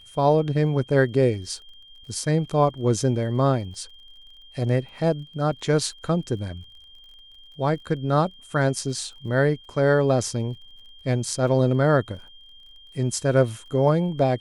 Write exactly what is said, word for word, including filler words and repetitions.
followed him with their gaze. The same thought was in their minds, and it had not just come to them. Why could not Francis marry Claire Lessing and settle in America, instead of going back